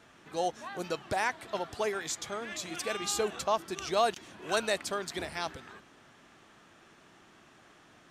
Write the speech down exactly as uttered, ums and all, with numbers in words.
Goal. When the back of a player is turned to you, it's got to be so tough to judge when that turn's going to happen.